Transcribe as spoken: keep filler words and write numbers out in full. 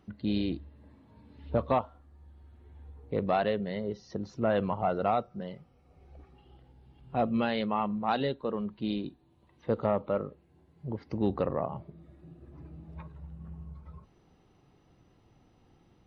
की फ़िक़्ह के बारे में इस सिलसिला मुहाज़रात में अब मैं इमाम मालिक और उनकी फ़िक़्ह पर गुफ्तगू कर रहा हूँ।